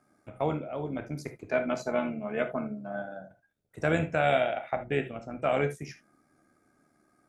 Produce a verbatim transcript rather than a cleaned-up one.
اول اول ما تمسك كتاب مثلا وليكن آه، كتاب انت حبيته مثلا، انت قريت فيه